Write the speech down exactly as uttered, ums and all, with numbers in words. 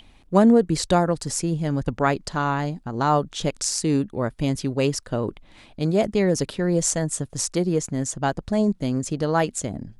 One would be startled to see him with a bright tie, a loud checked suit, or a fancy waistcoat, and yet there is a curious sense of fastidiousness about the plain things he delights in.